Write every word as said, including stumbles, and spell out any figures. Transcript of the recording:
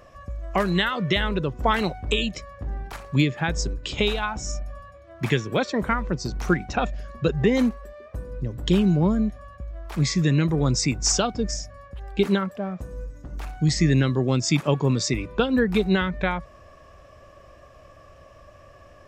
are now down to the final eight. We have had some chaos because the Western Conference is pretty tough. But then, you know, game one, we see the number one seed Celtics get knocked off. We see the number one seed Oklahoma City Thunder get knocked off.